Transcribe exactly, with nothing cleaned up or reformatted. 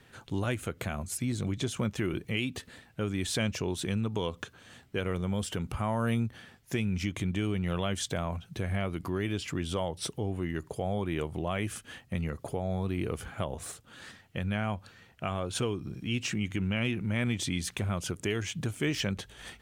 life accounts. These, and we just went through eight of the essentials in the book that are the most empowering things you can do in your lifestyle to have the greatest results over your quality of life and your quality of health. And now, uh, so each you can ma- manage these accounts. If they're deficient,